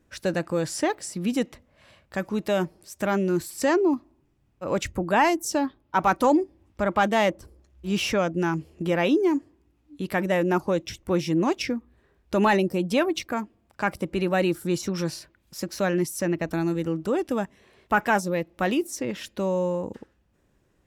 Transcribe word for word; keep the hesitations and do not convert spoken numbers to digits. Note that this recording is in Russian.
что такое секс, видит какую-то странную сцену, очень пугается, а потом пропадает еще одна героиня, и когда ее находят чуть позже ночью, то маленькая девочка, как-то переварив весь ужас сексуальной сцены, которую она увидела до этого, показывает полиции, что